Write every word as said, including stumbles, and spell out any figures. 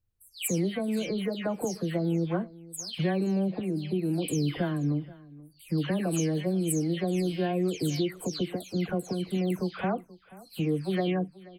Emizannyo ezaddako okuzannyibwa zaali mu nkumi bbiri mu etaano. Uganda mwe yazannyira emizannyo gyayo egy'ekikopo kya Intercontinental Cup ng'evuganya